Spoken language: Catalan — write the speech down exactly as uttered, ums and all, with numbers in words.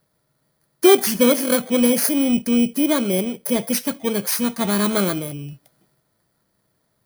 Tots dos reconeixen intuïtivament que aquesta connexió acabarà malament.